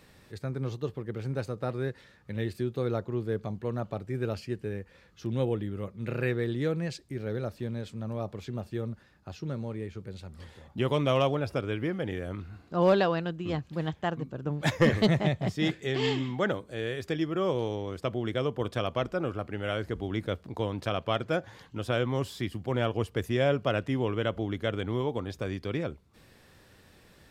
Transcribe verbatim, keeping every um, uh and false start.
Está entre nosotros porque presenta esta tarde en el Instituto de la Cruz de Pamplona a partir de las siete su nuevo libro, Rebeliones y Revelaciones, una nueva aproximación a su memoria y su pensamiento. Yoconda, hola, buenas tardes, bienvenida. Hola, buenos días, buenas tardes, perdón. Sí, eh, bueno, eh, este libro está publicado por Chalaparta, no es la primera vez que publicas con Chalaparta, no sabemos si supone algo especial para ti volver a publicar de nuevo con esta editorial.